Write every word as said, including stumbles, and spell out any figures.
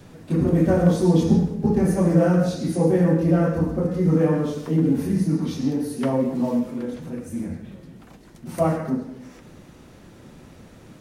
que aproveitaram as suas potencialidades e souberam tirar todo partido delas em benefício do crescimento social e económico desta freguesia. De facto,